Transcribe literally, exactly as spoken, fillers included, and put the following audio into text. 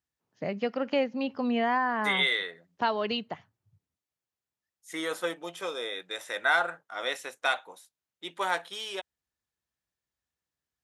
O sea, yo creo que es mi comida sí. favorita. Sí, yo soy mucho de, de cenar, a veces tacos. Y pues aquí